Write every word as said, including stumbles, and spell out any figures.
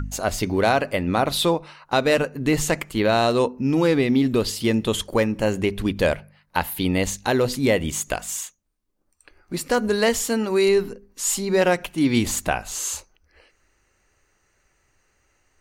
asegurar en marzo haber desactivado nueve mil doscientas cuentas de Twitter afines a los yihadistas. We start the lesson with ciberactivistas.